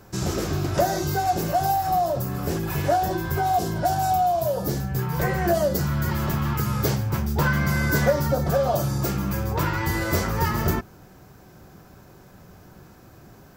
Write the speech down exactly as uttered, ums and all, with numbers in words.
Take the pill! Take the pill! Eat it! Take the pill!